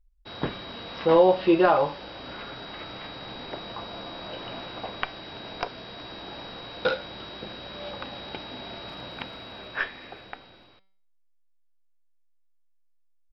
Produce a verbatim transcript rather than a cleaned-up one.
So off you go.